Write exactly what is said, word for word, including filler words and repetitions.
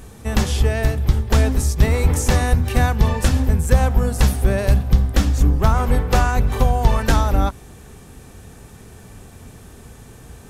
In a shed where the snakes and camels and zebras are fed, surrounded by corn on a